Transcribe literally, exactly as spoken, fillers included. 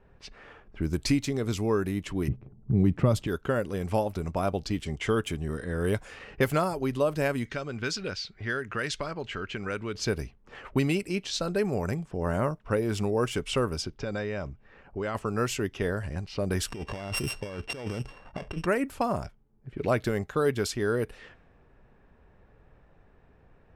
through the teaching of his word each week. We trust you're currently involved in a Bible teaching church in your area. If not, we'd love to have you come and visit us here at Grace Bible Church in Redwood City. We meet each Sunday morning for our praise and worship service at ten a.m. We offer nursery care and Sunday school classes for our children up to grade five. If you'd like to encourage us here at